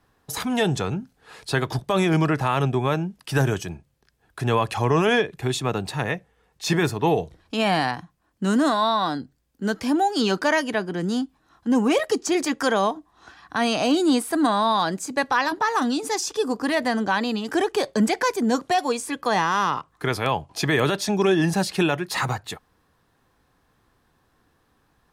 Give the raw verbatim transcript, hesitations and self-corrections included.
삼 년 전 제가 국방의 의무를 다하는 동안 기다려준 그녀와 결혼을 결심하던 차에 집에서도 예, 너는 너 태몽이 엿가락이라 그러니? 너 왜 이렇게 질질 끌어? 아니 애인이 있으면 집에 빨랑빨랑 인사시키고 그래야 되는 거 아니니? 그렇게 언제까지 넋 빼고 있을 거야? 그래서요 집에 여자친구를 인사시킬 날을 잡았죠.